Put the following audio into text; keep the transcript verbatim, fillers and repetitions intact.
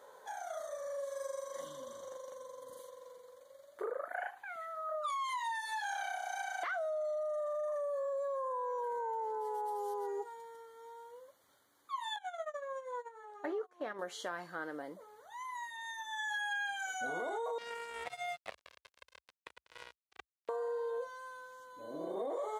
Are you camera shy, Hanuman?